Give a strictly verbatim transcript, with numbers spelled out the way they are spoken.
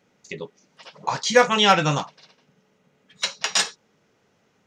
けど、明らかにあれだな。